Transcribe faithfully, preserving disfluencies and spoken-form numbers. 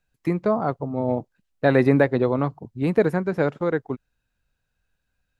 distinto a como la leyenda que yo conozco. Y es interesante saber sobre cultura